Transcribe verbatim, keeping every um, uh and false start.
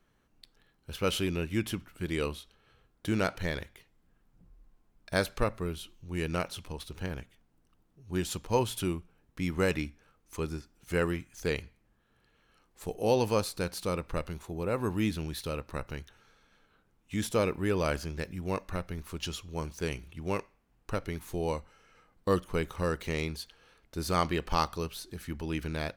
especially in the YouTube videos, do not panic. As preppers, we are not supposed to panic. We're supposed to be ready for this very thing. For all of us that started prepping, for whatever reason we started prepping, you started realizing that you weren't prepping for just one thing. You weren't prepping for earthquake, hurricanes, the zombie apocalypse, if you believe in that,